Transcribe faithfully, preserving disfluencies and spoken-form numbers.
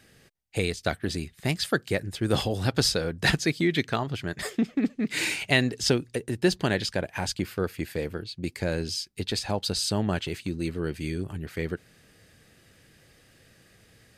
Hey, it's Doctor Z. Thanks for getting through the whole episode. That's a huge accomplishment. And so at this point, I just got to ask you for a few favors because it just helps us so much if you leave a review on your favorite